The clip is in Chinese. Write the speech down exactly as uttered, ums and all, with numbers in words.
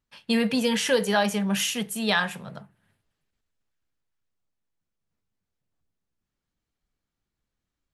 因为毕竟涉及到一些什么事迹呀什么的。